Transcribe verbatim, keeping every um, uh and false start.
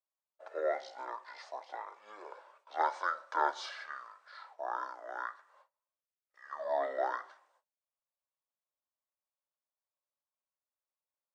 pause there just for a second. Yeah. Because I think that's huge, right? Like, you were like,